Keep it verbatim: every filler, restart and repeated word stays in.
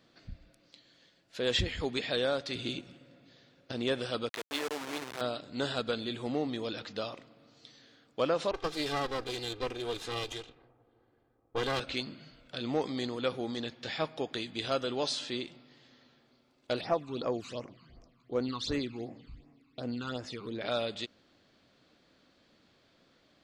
فيشح بحياته أن يذهب كثير منها نهبا للهموم والأكدار. ولا فرق في هذا بين البر والفاجر، ولكن المؤمن له من التحقق بهذا الوصف الحظ الأوفر والنصيب النافع العاجل.